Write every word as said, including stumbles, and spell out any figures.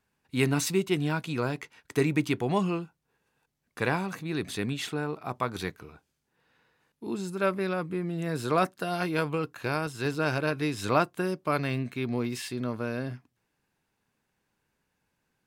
Je na světě nějaký lék, který by ti pomohl? Král chvíli přemýšlel a pak řekl. Uzdravila by mě zlatá jablka ze zahrady zlaté panenky, moji synové.